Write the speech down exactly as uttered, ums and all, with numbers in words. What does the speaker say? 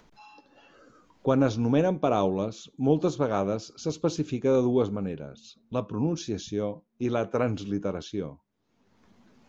Quan es numeren paraules, moltes vegades s'especifica de dues maneres: la pronunciació i la transliteració.